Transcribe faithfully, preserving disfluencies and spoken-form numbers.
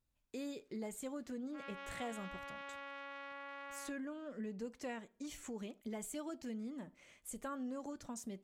Et la sérotonine est très importante. Selon le docteur Yves Fourré, la sérotonine, c'est un neurotransmetteur